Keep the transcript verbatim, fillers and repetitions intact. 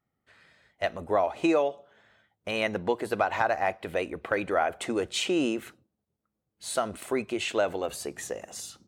at McGraw-Hill. And the book is about how to activate your prey drive to achieve some freakish level of success.